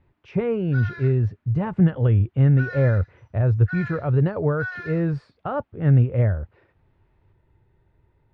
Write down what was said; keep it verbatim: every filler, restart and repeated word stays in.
Change is definitely in the air, as the future of the network is up in the air.